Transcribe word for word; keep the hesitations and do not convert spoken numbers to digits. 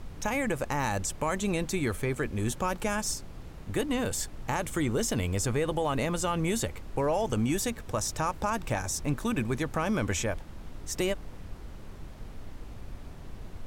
Tired of ads barging into your favorite news podcasts? Good news. Ad-free listening is available on Amazon Music for all the music plus top podcasts included with your Prime membership. Stay up.